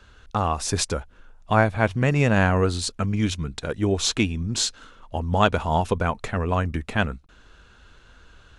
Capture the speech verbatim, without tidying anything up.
Ah, sister, I have had many an hour's amusement at your schemes on my behalf about Caroline Buchanan.